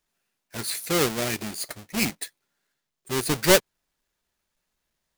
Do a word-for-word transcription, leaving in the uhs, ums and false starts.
As fur riders compete, there is a drop